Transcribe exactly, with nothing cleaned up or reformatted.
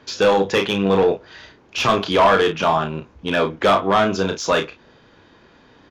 still taking little chunk yardage on, you know, gut runs, and it's like,